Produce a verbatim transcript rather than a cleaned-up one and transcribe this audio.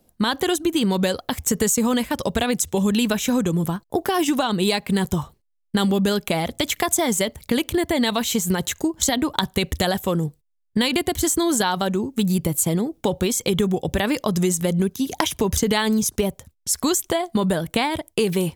Máte rozbitý mobil a chcete si ho nechat opravit z pohodlí vašeho domova? Ukážu vám, jak na to. Na mobilcare tečka cé zet kliknete na vaši značku, řadu a typ telefonu. Najdete přesnou závadu, vidíte cenu, popis i dobu opravy od vyzvednutí až po předání zpět. Zkuste mobilcare i vy.